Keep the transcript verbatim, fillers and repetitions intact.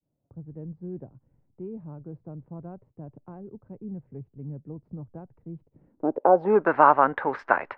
Präsident Söder, die ha gestern fordert, dass all Ukraine-Flüchtlinge bloß noch dat kriegt, was Asylbewahrern toasteit.